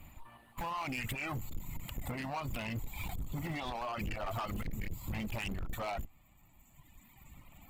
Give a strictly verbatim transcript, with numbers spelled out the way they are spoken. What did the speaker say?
Well, on YouTube, tell you one thing, we'll give you a little idea of how to maintain your track.